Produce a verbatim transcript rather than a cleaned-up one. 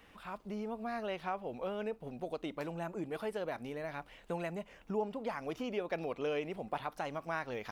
ครับดีมากๆเลยครับผมเออเนี่ยผมปกติไปโรงแรมอื่นไม่ค่อยเจอแบบนี้เลยนะครับโรงแรมเนี่ยรวมทุกอย่างไว้ที่เดียวกันหมดเลยนี่ผมประทับใจมากๆเลยครับ